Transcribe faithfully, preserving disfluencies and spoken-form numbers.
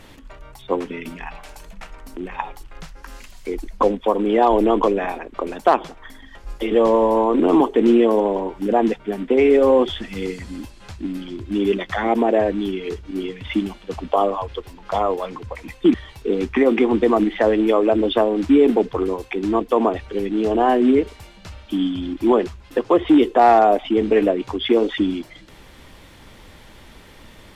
sobre la, la eh, conformidad o no con la, con la tasa. Pero no hemos tenido grandes planteos, eh, ni, ni de la Cámara, ni de, ni de vecinos preocupados, autoconvocados o algo por el estilo. Eh, creo que es un tema que se ha venido hablando ya de un tiempo, por lo que no toma desprevenido a nadie. Y, y bueno, después sí está siempre la discusión si